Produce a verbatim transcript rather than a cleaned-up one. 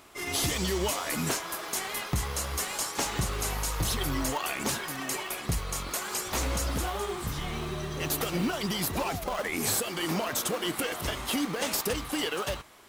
Genuine. Genuine. It's the nineties Block Party, Sunday, March twenty-fifth at KeyBank State Theater at